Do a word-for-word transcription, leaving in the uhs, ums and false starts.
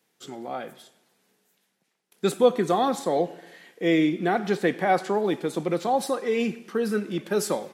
personal lives. This book is also a not just a pastoral epistle, but it's also a prison epistle.